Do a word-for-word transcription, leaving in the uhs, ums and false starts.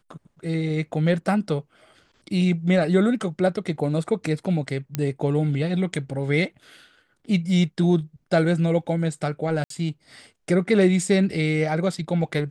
eh, comer tanto. Y mira, yo el único plato que conozco que es como que de Colombia, es lo que probé, y, y tú tal vez no lo comes tal cual así. Creo que le dicen eh, algo así como que el